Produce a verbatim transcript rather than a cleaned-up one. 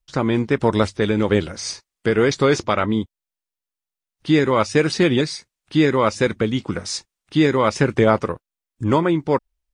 justamente por las telenovelas, pero esto es para mí. Quiero hacer series, quiero hacer películas, quiero hacer teatro. No me importa.